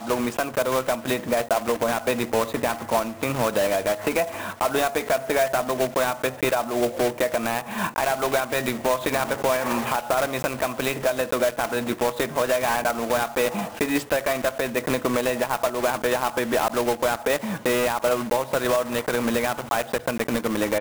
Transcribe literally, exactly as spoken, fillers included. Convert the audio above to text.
आप लोग मिशन करोगे कंप्लीट गाइस, आप लोग को यहाँ पे डिपॉजिट यहाँ पे काउंटिंग हो जाएगा गाइस, ठीक है। आप लोग यहाँ पे करते गाइस, आप लोगों को यहाँ पे फिर आप लोगों को क्या करना है, एंड आप लोग यहाँ पे डिपॉजिट यहाँ पे सारा मिशन कंप्लीट कर ले तो गाइस यहाँ पे डिपॉजिट हो जाएगा। एंड आप लोगों को यहाँ पे फिर इस तरह का इंटरफेस देखने को मिले, जहाँ पर लोग यहाँ पे यहाँ पे भी आप लोगों को यहाँ पे यहाँ पर बहुत सारे रिवॉर्ड देखने को मिलेगा। यहाँ पे फाइव सेक्शन देखने को मिलेगा।